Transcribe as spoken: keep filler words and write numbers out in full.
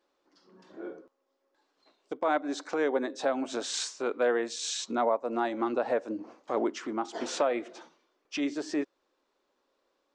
The Bible is clear when it tells us that there is no other name under heaven by which we must be saved. Jesus is